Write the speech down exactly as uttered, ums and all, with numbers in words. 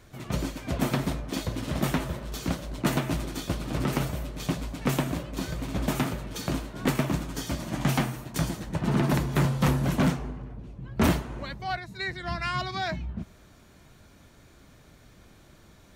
When forty sneezing on Oliver.